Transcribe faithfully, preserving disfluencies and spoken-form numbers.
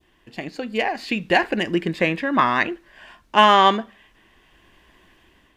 change. So yes, she definitely can change her mind. Um,